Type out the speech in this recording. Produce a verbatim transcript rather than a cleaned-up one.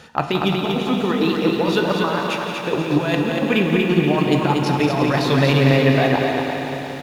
I think you'd both agree it wasn't a match that we weren't. Nobody really wanted that to be our WrestleMania main event.